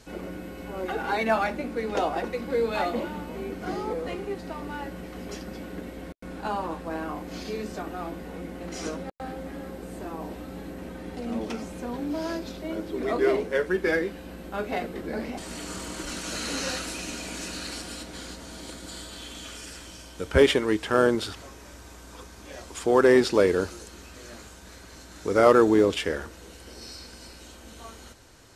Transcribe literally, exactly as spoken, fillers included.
I know, I think we will. I think we will. Oh, thank you so much. Oh, wow. You just don't know what we've been through. So, thank oh. you so much. Thank That's you. what we okay. do every day. Okay. Every day. Okay. The patient returns four days later without her wheelchair.